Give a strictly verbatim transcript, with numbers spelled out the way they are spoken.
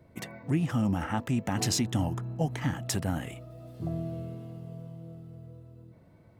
Rehome a happy Battersea dog or cat today.